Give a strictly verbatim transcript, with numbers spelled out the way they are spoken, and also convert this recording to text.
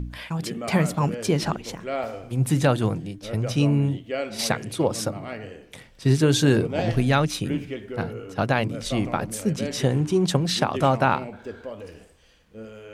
然后请 Terence 帮我们介绍一下。名字叫做你曾经想做什么，其实就是我们会邀请啊，要带你去把自己曾经从小到大